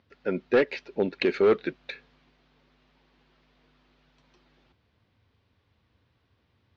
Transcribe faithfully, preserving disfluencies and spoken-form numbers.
entdeckt und gefördert.